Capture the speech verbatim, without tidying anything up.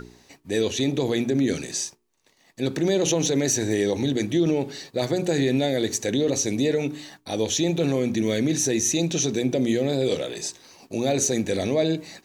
de doscientos veinte millones. En los primeros once meses de dos mil veintiuno, las ventas de Vietnam al exterior ascendieron a doscientos noventa y nueve mil seiscientos setenta millones de dólares, un alza interanual